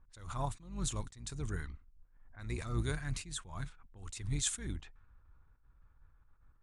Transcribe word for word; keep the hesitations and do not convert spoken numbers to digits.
So Halfman was locked into the room, and the ogre and his wife brought him his food.